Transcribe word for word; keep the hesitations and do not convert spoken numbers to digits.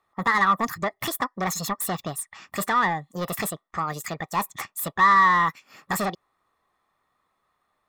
On part à la rencontre de Tristan de l'association C F P S. Tristan, euh, il était stressé pour enregistrer le podcast. C'est pas dans ses habitudes.